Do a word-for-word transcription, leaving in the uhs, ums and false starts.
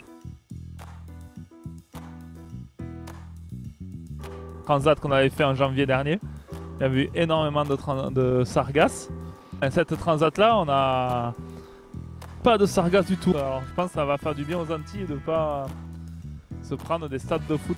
Transat qu'on avait fait en janvier dernier. Il y a eu énormément de, de sargasses. Et cette transat là, on a pas de sargasses du tout. Alors je pense que ça va faire du bien aux Antilles de ne pas se prendre des stades de foot